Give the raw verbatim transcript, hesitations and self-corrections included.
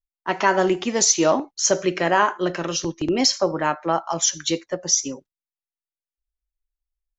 A cada liquidació s'aplicarà la que resulti més favorable al subjecte passiu.